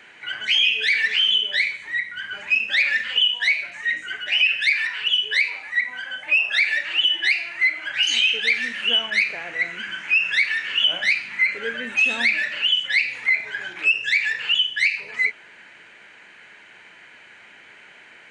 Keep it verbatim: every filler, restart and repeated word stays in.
Televisão, caramba. Hã? Televisão.